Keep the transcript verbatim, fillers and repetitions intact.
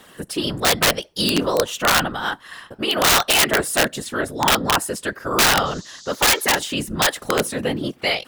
The team, led by the evil astronomer. Meanwhile, Andros searches for his long-lost sister, Carone, but finds out she's much closer than he thinks.